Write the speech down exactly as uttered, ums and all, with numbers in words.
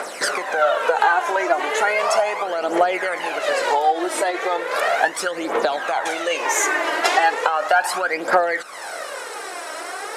Get the, the athlete on the tray and table, let him lay there, and he would just hold the sacrum until he felt that release. And uh, that's what encouraged